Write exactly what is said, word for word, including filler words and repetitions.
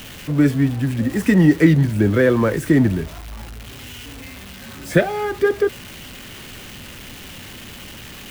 bees bi Diouf liggéey est-ce que ñii ay nit leen réellement est-ce que ay nit leen c'est